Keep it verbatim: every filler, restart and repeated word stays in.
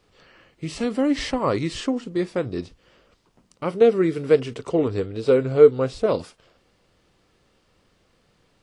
He's so very shy, he's sure to be offended. I've never even ventured to call on him in his own home myself.